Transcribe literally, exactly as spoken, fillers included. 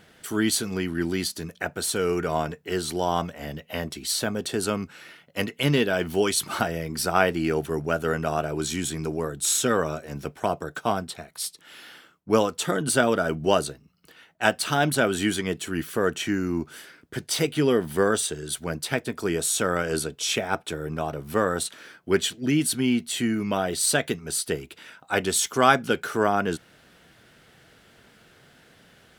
recently released an episode on Islam and anti-Semitism, and in it I voiced my anxiety over whether or not I was using the word surah in the proper context. Well, it turns out I wasn't. At times I was using it to refer to particular verses when technically a surah is a chapter, not a verse, which leads me to my second mistake. I described the Quran as